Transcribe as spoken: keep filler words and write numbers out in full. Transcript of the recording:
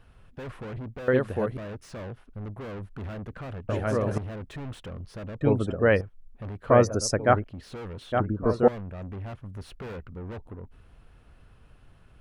Therefore he buried Therefore, the head by itself in the grove behind the cottage. Behind the he had a tombstone set up over the grave, and he caused the Sakak service to be performed on behalf of the spirit of the Rokurok.